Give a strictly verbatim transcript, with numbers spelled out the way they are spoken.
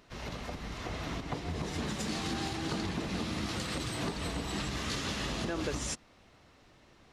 Number